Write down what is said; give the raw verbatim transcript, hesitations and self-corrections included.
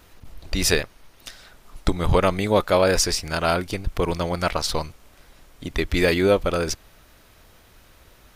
Dice: tu mejor amigo acaba de asesinar a alguien por una buena razón y te pide ayuda para des